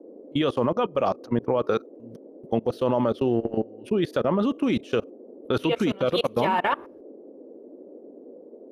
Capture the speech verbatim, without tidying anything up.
io sono Gabrat, mi trovate con questo nome su, su Instagram e su Twitch, e su io Twitter, sono pardon. Chiara.